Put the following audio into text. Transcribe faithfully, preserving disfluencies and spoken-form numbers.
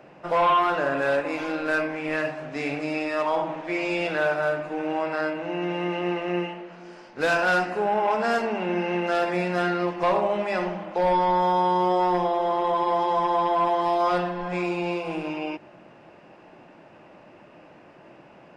قال لئن لم يهدني ربي لأكونن لأكونن من القوم الضالين